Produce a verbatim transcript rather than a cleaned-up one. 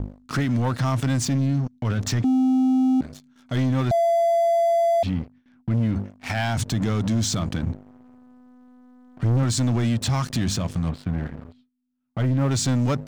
create more confidence in you, or to take or you notice when you have to go do something? Are you noticing the way you talk to yourself in those scenarios? Are you noticing what